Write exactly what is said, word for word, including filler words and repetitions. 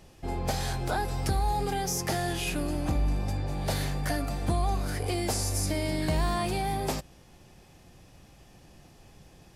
Потом расскажу, как Бог исцеляет.